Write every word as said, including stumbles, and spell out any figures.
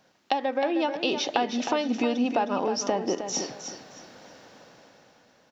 At a very young age, I defined beauty by my own standards.